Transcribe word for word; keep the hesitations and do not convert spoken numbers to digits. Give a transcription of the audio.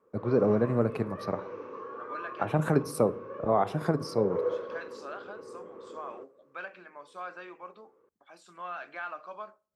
الجزء الاولاني ولا كلمه بصراحه. انا بقول لك عشان خالد ال... الصاوي، اه عشان خالد الصاوي برضه. عشان خالد الصاوي، خالد الصاوي موسوعه، وخد بالك اللي موسوعه زيه برضه، بحس ان هو جه على كبر